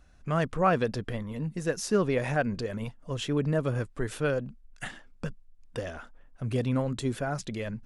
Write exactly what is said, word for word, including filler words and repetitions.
My private opinion is that Sylvia hadn't any, or she would never have preferred... But there, I'm getting on too fast again.